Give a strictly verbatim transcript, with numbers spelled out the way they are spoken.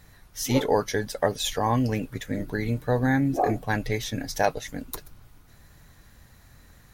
Seed orchards are the strong link between breeding programs and plantation establishment.